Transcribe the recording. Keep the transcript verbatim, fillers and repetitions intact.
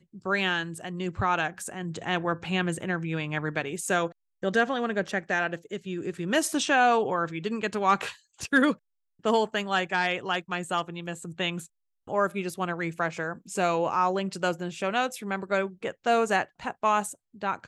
brands and new products and, and where Pam is interviewing everybody. So you'll definitely want to go check that out if, if you, if you missed the show, or if you didn't get to walk through the whole thing, like I, like myself, and you missed some things, or if you just want a refresher. So I'll link to those in the show notes. Remember, go get those at pet boss dot